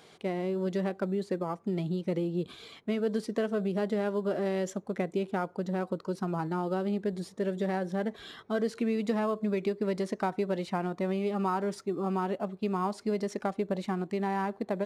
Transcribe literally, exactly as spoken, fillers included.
क्या है वो जो है कभी उसे माफ़ नहीं करेगी। वहीं पर दूसरी तरफ अबीहा जो है वो सबको कहती है कि आपको जो है ख़ुद को संभालना होगा। वहीं पर दूसरी तरफ जो है अजहर और उसकी बीवी जो है वो अपनी बेटियों की वजह से काफ़ी परेशान होते हैं। वहीं अमार और उसकी हमारे अब की माँ उसकी वजह से काफ़ी परेशान होती है। नायाब की तबीयत